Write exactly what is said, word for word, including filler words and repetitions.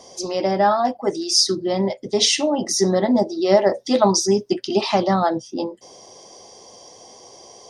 Zmir ara akk ad yissugen d acu i izemren ad yerr tilemẓit deg liḥala am tin.